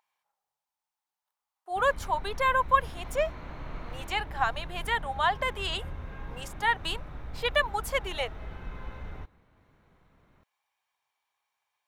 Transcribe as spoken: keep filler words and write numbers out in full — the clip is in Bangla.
পুরো ছবিটার ওপর হেঁচে নিজের ঘামে ভেজা রুমালটা দিয়েই মিস্টার বিন সেটা মুছে দিলেন।